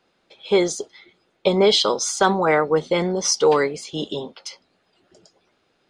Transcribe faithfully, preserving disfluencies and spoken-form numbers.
his initials somewhere within the stories he inked.